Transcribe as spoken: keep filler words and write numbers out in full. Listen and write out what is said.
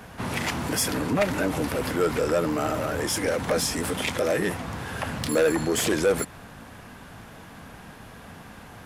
Mais c'est normal, un compatriote d'Adalma, il se regarde pas s'il faut tout travailler. Mais elle a dit bosser les œuvres.